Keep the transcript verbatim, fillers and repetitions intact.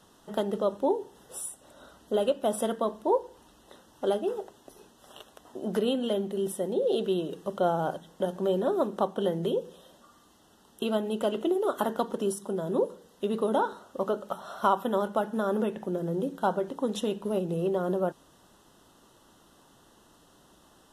కందిపప్పు, అలాగే పెసరపప్పు, అలాగే గ్రీన్ లెంటిల్స్ అని ఇవి ఒక రకమైన పప్పులండి. ఇవన్నీ కలిపి నేను అరకప్పు తీసుకున్నాను. ఇవి కూడా ఒక హాఫ్ అన్ అవర్ పాటు నానబెట్టుకున్నానండి, కాబట్టి కొంచెం ఎక్కువ అయినాయి నానబెట్ట